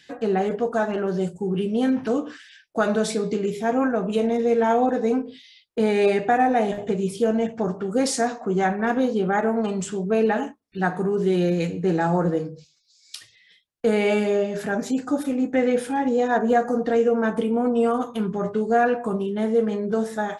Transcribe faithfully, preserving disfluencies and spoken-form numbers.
En la época de los descubrimientos, cuando se utilizaron los bienes de la orden eh, para las expediciones portuguesas, cuyas naves llevaron en sus velas la cruz de, de la orden. Eh, Francisco Felipe de Faria había contraído matrimonio en Portugal con Inés de Mendoza